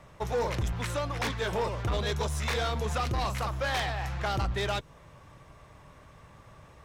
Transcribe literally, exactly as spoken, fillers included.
Expulsando o terror, não negociamos a nossa fé. Caráter